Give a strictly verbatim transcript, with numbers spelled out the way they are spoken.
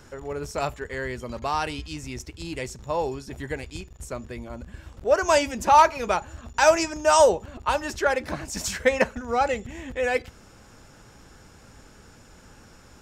or one of the softer areas on the body. Easiest to eat, I suppose, if you're gonna eat something on. What am I even talking about? I don't even know. I'm just trying to concentrate on running, and I.